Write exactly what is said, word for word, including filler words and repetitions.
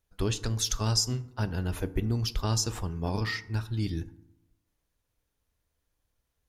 Durchgangsstraßen an einer Verbindungsstraße von Morges nach Lille.